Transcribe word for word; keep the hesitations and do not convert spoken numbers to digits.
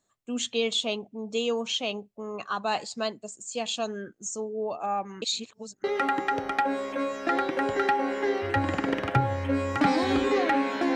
Duschgel schenken, Deo schenken, aber ich meine, das ist ja schon so, ähm,